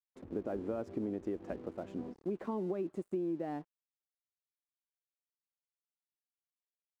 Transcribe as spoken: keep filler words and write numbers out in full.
the diverse community of tech professionals. We can't wait to see you there.